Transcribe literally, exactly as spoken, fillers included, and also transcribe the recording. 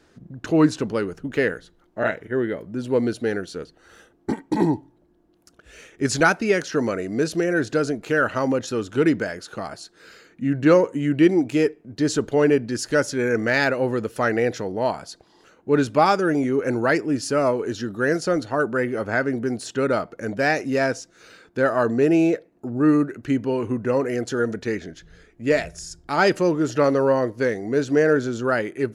toys to play with. Who cares? All right, here we go. This is what Miss Manners says. It's not the extra money. Miss Manners doesn't care how much those goodie bags cost. You don't. You didn't get disappointed, disgusted, and mad over the financial loss. What is bothering you, and rightly so, is your grandson's heartbreak of having been stood up. And that, yes, there are many rude people who don't answer invitations. Yes, I focused on the wrong thing. Miss Manners is right. If